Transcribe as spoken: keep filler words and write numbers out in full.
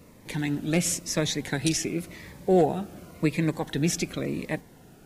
Becoming less socially cohesive, or we can look optimistically at